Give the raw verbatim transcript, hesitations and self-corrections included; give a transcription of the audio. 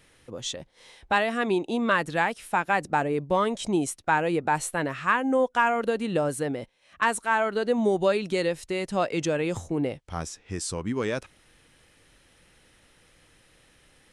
باشه. برای همین این مدرک فقط برای بانک نیست، برای بستن هر نوع قراردادی لازمه. از قرارداد موبایل گرفته تا اجاره خونه. پس حسابی باید